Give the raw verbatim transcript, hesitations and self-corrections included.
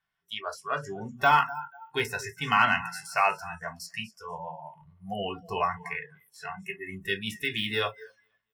sulla giunta. Questa settimana anche su Salto ne abbiamo scritto molto, anche ci sono anche delle interviste video,